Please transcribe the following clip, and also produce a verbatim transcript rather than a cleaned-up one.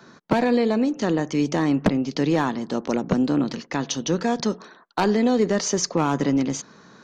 Parallelamente all'attività imprenditoriale, dopo l'abbandono del calcio giocato, allenò diverse squadre nelle